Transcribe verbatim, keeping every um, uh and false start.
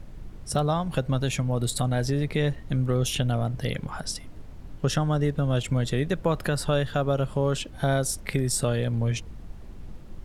سلام خدمت شما دوستان عزیزی که امروز شنونده ما هستید. خوش آمدید به مجموعه جدید پادکست های خبر خوش از کلیسای مژده.